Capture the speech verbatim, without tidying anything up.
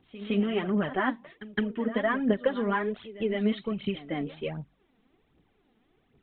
Si no hi ha novetat, en portaran de casolans i de més consistència.